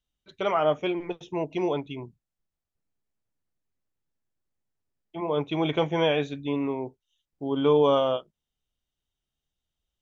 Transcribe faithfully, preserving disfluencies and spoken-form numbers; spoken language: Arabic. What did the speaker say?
بتتكلم على فيلم اسمه كيمو انتيمو. كيمو انتيمو اللي كان فيه مي عز الدين و... واللي هو